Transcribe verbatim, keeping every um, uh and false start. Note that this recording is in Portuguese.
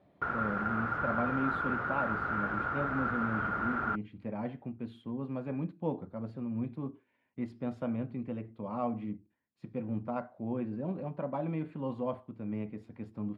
É, esse trabalho meio solitário, assim, a gente tem algumas reuniões de grupo, a gente interage com pessoas, mas é muito pouco, acaba sendo muito esse pensamento intelectual de se perguntar coisas. É um é um trabalho meio filosófico também, que essa questão do